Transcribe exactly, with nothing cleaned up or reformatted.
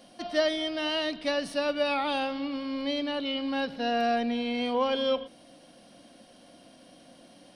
آتيناك سبعا من المثاني والقرآن